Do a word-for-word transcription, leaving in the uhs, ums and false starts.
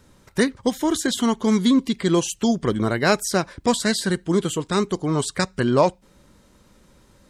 O forse sono convinti che lo stupro di una ragazza possa essere punito soltanto con uno scappellotto?